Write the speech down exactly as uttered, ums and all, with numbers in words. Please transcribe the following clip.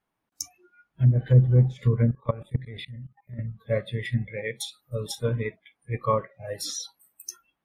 Undergraduate student qualification and graduation rates also hit record highs.